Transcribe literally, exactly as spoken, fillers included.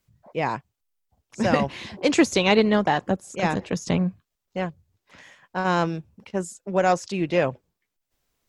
Yeah. So interesting. I didn't know that. That's, yeah. that's interesting. Yeah. Um, because what else do you do?